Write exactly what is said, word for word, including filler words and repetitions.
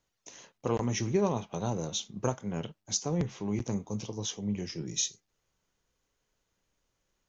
Però la majoria de les vegades Bruckner estava influït en contra del seu millor judici.